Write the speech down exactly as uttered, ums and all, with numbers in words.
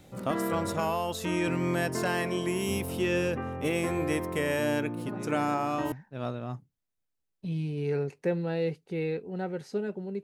Dat Frans Hals hier met zijn liefje in dit kerkje trouw. Te va, te va. Y el tema es que una persona común y